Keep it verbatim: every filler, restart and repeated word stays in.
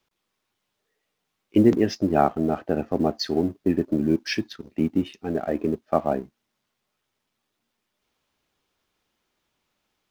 In den ersten Jahren nach der Reformation bildeten Löbschütz und Liedich eine eigene Pfarrei.